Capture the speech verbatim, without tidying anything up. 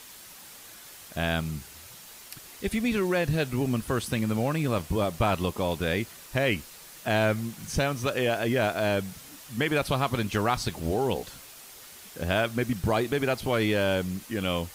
Um, if you meet a red-headed woman first thing in the morning, you'll have b- bad luck all day. Hey, um, sounds like uh, yeah. Uh, maybe that's what happened in Jurassic World. Uh, maybe bright. Maybe that's why um, you know